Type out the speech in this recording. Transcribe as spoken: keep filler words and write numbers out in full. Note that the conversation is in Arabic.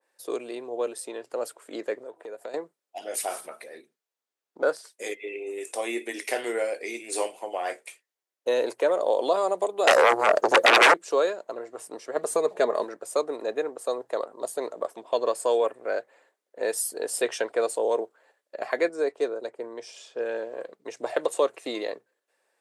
تقول لي ايه الموبايل الصيني اللي انت ماسكه في ايدك ده وكده، فاهم؟ انا فاهمك ايوه. بس إيه طيب الكاميرا ايه نظامها معاك؟ آه، الكاميرا والله انا برضو غريب شويه، انا مش بس مش بحب استخدم كاميرا او مش بستخدم نادرا بستخدم الكاميرا، مثلا ابقى في محاضره اصور آه، الس- السيكشن كده اصوره، آه، حاجات زي كده، لكن مش آه، مش بحب اتصور كتير يعني.